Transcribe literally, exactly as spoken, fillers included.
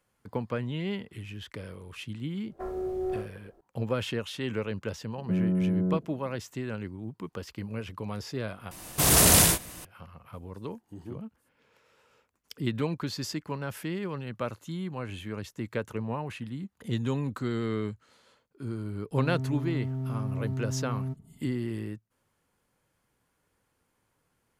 accompagner et jusqu'au Chili. Euh, on va chercher le remplacement, mais je ne vais pas pouvoir rester dans le groupe parce que moi, j'ai commencé à, à, à Bordeaux, mmh. tu vois. Et donc, c'est ce qu'on a fait. On est parti. Moi, je suis resté quatre mois au Chili. Et donc, euh, euh, on a trouvé un remplaçant. Et